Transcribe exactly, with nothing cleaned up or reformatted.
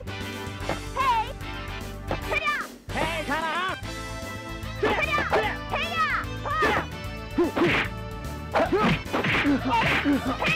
嘿，嘿呀！嘿，看了啊！嘿呀！嘿呀！嘿呀！嘿！